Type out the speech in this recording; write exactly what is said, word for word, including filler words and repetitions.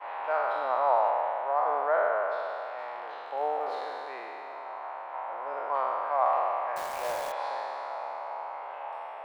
That was not all. Robin Redis came as bold as could be and lit upon the coffin and began to sing.